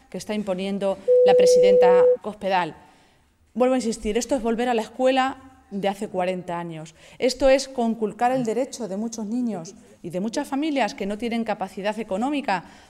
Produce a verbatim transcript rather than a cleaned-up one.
que está imponiendo la presidenta Cospedal. Vuelvo a insistir, esto es volver a la escuela de hace cuarenta años. Esto es conculcar el derecho de muchos niños y de muchas familias que no tienen capacidad económica